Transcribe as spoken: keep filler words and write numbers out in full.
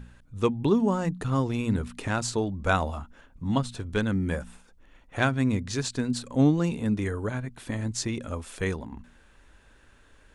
The blue-eyed Colleen of Castle Bala must have been a myth, having existence only in the erratic fancy of Phelim.